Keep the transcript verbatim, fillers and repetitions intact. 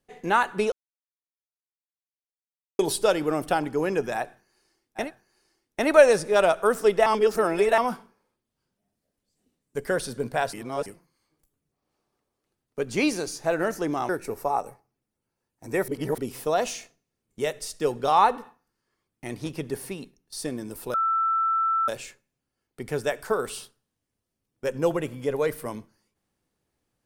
not be a little study. We don't have time to go into that. Any, anybody that's got an earthly down or an down, the curse has been passed to you. But Jesus had an earthly mom, spiritual father. And therefore he could be flesh, yet still God, and he could defeat sin in the flesh. Because that curse that nobody could get away from